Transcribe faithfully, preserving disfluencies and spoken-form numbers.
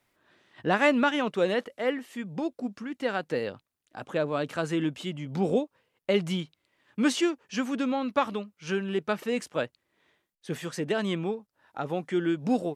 La reine Marie-Antoinette, elle, fut beaucoup plus terre-à-terre. Après avoir écrasé le pied du bourreau, elle dit « Monsieur, je vous demande pardon, je ne l'ai pas fait exprès ». Ce furent ses derniers mots avant que le bourreau